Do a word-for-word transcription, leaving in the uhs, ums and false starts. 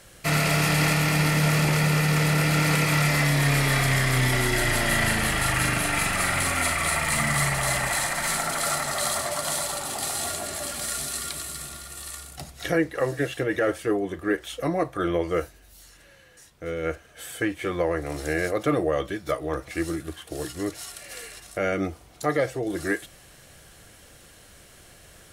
Okay, I'm just going to go through all the grits. I might put another uh, feature line on here. I don't know why I did that one actually, but it looks quite good. Um, I'll go through all the grits.